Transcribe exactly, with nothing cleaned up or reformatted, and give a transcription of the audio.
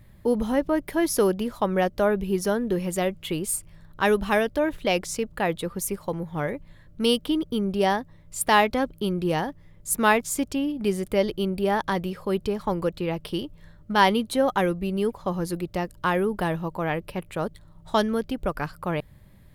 উভয় পক্ষই ছৌডি সম্ৰাটৰ ভিজন দুহেজাৰ ত্ৰিছ আৰু ভাৰতৰ flagship কাৰ্যসূচীসমূহৰ make in India, startup India, smart city, digital India আদি সৈতে সংগতি ৰাখি বাণিজ্য আৰু বিনিয়োগ সহযোগিতাক আৰু গাঢ় কৰাৰ ক্ষেত্ৰত সন্মতি প্ৰকাশ কৰে।